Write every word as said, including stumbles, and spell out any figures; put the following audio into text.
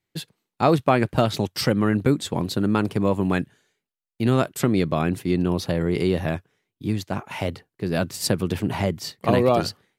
I was buying a personal trimmer in Boots once, and a man came over and went, you know that trimmer you're buying for your nose hair or your ear hair? Use that head, because it had several different heads, connectors. Oh, right.